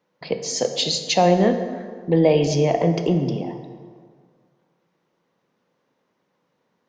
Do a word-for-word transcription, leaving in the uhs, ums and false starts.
markets such as China, Malaysia and India.